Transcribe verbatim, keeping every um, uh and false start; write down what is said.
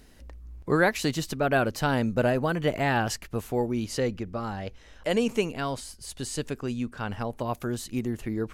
We're actually just about out of time, but I wanted to ask before we say goodbye, anything else specifically UConn Health offers, either through your